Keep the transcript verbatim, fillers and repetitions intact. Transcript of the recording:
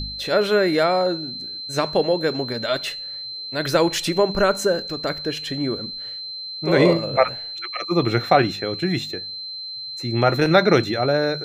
Ciarze, ja zapomogę mogę dać. Jednak za uczciwą pracę to tak też czyniłem. No, no i bardzo, bardzo dobrze, chwali się, oczywiście. Sigmar wynagrodzi, ale